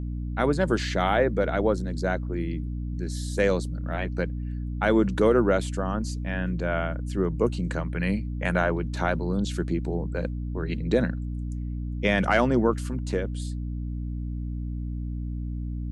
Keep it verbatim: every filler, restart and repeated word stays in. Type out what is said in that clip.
I was never shy, but I wasn't exactly this salesman, right? But I would go to restaurants and uh, through a booking company, and I would tie balloons for people that were eating dinner. And I only worked from tips.